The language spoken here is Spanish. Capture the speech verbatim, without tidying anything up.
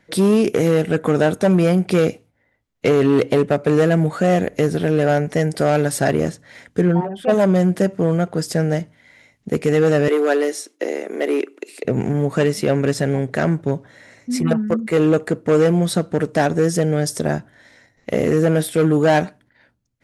Aquí eh, recordar también que el, el papel de la mujer es relevante en todas las áreas, pero no solamente por una cuestión de, de que debe de haber iguales eh, meri- eh, mujeres y hombres en un campo, sino Ujú. porque lo que podemos aportar desde nuestra, eh, desde nuestro lugar